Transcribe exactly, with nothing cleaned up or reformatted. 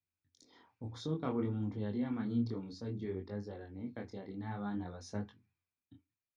Okusooka buli muntu yali amanyi nti omusajja oyo tazaala naye kati alina abaana basatu.